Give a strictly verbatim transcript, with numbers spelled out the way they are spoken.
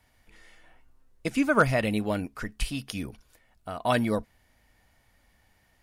If you've ever had anyone critique you uh, on your